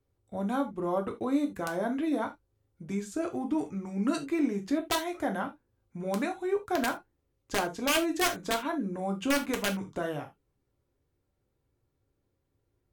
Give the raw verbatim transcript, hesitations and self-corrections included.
ᱚᱱᱟ ᱵᱨᱚᱰᱳᱭᱮ ᱜᱟᱭᱟᱱ ᱨᱮᱭᱟᱜ ᱫᱤᱥᱟᱹ ᱩᱫᱩᱜ ᱱᱩᱱᱟᱹᱜ ᱜᱮ ᱞᱤᱪᱟᱹᱲ ᱛᱟᱦᱮᱸ ᱠᱟᱱᱟ, ᱢᱚᱱᱮ ᱦᱩᱭᱩᱜ ᱠᱟᱱᱟ ᱪᱟᱪᱞᱟᱣᱤᱡᱟᱜ ᱡᱟᱦᱟᱱ ᱱᱚᱡᱚᱨ ᱜᱮ ᱵᱟᱹᱱᱩᱜ ᱛᱟᱭᱟ ᱾